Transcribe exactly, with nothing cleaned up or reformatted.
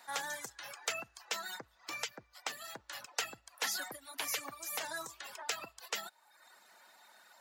Acho que não tem solução.